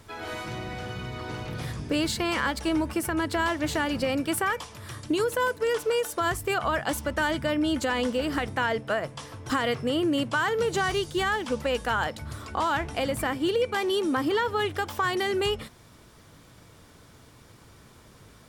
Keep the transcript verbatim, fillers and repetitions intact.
पेश हैं आज के मुख्य समाचार विशाली जैन के साथ। न्यू साउथ वेल्स में स्वास्थ्य और अस्पताल कर्मी जाएंगे हड़ताल पर। भारत ने नेपाल में जारी किया रुपए कार्ड और एलिसा हीली बनी महिला वर्ल्ड कप फाइनल में